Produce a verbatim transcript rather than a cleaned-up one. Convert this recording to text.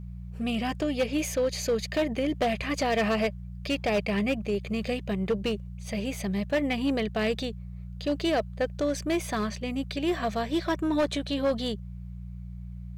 मेरा तो यही सोच सोचकर दिल बैठा जा रहा है कि टाइटैनिक देखने गई पनडुब्बी सही समय पर नहीं मिल पाएगी, क्योंकि अब तक तो उसमें सांस लेने के लिए हवा ही खत्म हो चुकी होगी।